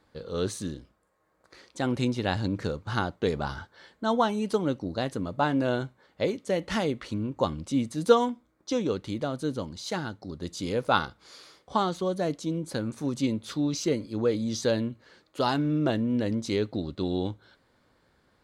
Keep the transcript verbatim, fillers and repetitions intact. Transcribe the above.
而死。这样听起来很可怕，对吧？那万一中了蛊该怎么办呢？诶，在《太平广记》之中就有提到这种下蛊的解法。话说在京城附近出现一位医生，专门能解蛊毒。